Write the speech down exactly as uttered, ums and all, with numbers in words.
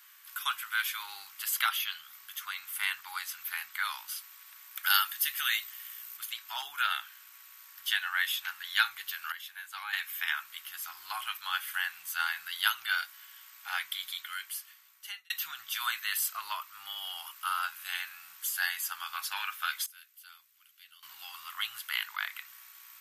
controversial discussion between fanboys and fangirls, um, particularly with the older generation and the younger generation, as I have found, because a lot of my friends uh, in the younger uh, geeky groups tended to enjoy this a lot more uh, than, say, some of us older folks that uh, would have been on the Lord of the Rings bandwagon.